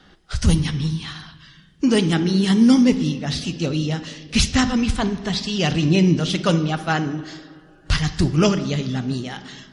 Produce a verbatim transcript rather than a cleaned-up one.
Dueña mía, dueña mía, no me digas si te oía que estaba mi fantasía riñéndose con mi afán para tu gloria y la mía,